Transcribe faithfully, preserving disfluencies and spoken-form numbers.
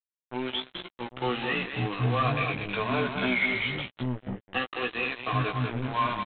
aussi opposé aux lois électorales injustes imposées par le pouvoir